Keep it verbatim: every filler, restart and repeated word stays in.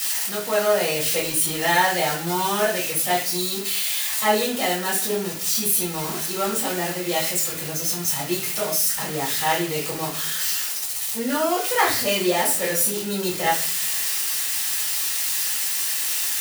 No puedo de felicidad, de amor, de que está aquí. Alguien que además quiero muchísimo, y vamos a hablar de viajes porque los dos somos adictos a viajar y de como, no tragedias, pero sí mini tra...